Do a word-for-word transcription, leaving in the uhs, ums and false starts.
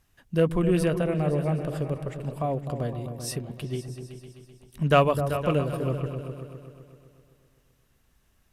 د پولیو زیاتره ناروغان په خیبر پښتونخوا او قبایلي سیمو کې دي. دا وخت خپله د خیبر پښتونخوا